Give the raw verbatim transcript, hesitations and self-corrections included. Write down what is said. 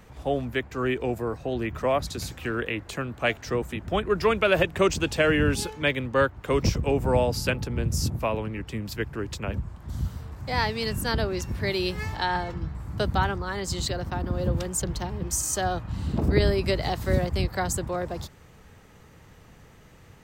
home victory over Holy Cross to secure a Turnpike Trophy point. We're joined by the head coach of the Terriers, Megan Burke. Coach, overall sentiments following your team's victory tonight? Yeah, I mean, it's not always pretty, um, but bottom line is you just got to find a way to win sometimes. So really good effort, I think, across the board by